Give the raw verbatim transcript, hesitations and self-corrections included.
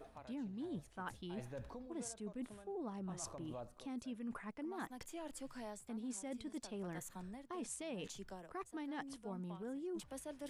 Dear me, thought he, what a stupid fool I must be. Can't even crack a nut. And he said to the tailor, I say, crack my nuts for me, will you?